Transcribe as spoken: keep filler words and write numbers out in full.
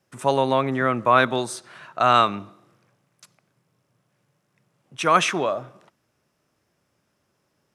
Follow along in your own Bibles. Um, Joshua